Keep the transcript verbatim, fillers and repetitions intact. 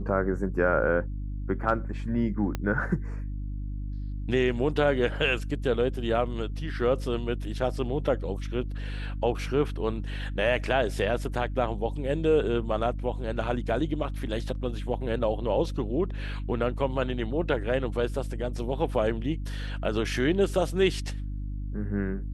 Montage sind ja äh, bekanntlich nie gut, ne? Nee, Montage, es gibt ja Leute, die haben T-Shirts mit "Ich hasse Montag" Aufschrift, Aufschrift und naja, klar, ist der erste Tag nach dem Wochenende, man hat Wochenende Halligalli gemacht, vielleicht hat man sich Wochenende auch nur ausgeruht und dann kommt man in den Montag rein und weiß, dass eine ganze Woche vor einem liegt. Also schön ist das nicht. Mhm.